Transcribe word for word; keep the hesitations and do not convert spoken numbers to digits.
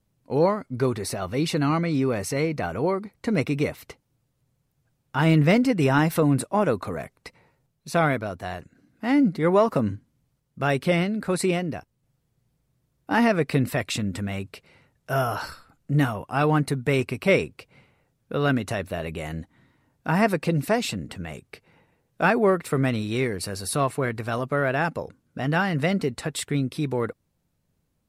Or go to salvation army u s a dot org to make a gift. I invented the iPhone's autocorrect. Sorry about that. And you're welcome. By Ken Cosienda. I have a confection to make. Ugh, no, I want to bake a cake. Let me type that again. I have a confession to make. I worked for many years as a software developer at Apple, and I invented touchscreen keyboard